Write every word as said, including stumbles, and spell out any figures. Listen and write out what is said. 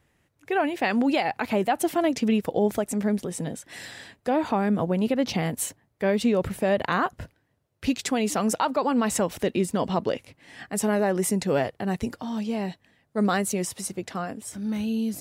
Good on you, fam. Well, yeah, okay, that's a fun activity for all Flex and Prim's listeners. Go home, or when you get a chance, go to your preferred app, pick twenty songs. I've got one myself that is not public, and sometimes I listen to it and I think, oh, yeah, reminds me of specific times. Amazing.